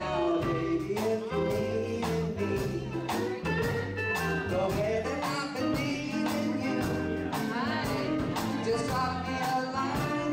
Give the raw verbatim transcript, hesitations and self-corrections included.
Now, baby, if you need me, go ahead and I believe in you. Just drop me a line.